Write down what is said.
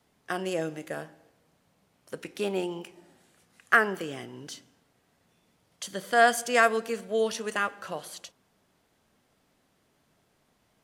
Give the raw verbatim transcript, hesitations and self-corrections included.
and the Omega, the beginning and the end. To the thirsty I will give water without cost.